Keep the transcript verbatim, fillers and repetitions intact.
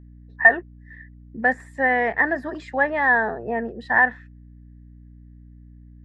حلو. بس آه، انا ذوقي شويه، يعني مش عارف.